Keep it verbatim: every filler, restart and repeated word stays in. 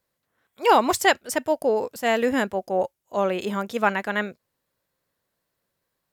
Joo, musta se, se puku, se lyhyen puku oli ihan kivan näköinen.